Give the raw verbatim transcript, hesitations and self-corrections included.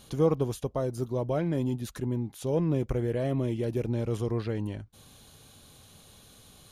твердо выступает за глобальное, недискриминационное и проверяемое ядерное разоружение.